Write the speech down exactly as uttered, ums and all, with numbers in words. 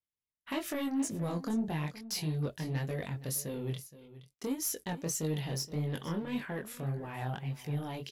Hi friends, welcome back to another episode. This episode has been on my heart for a while. I feel like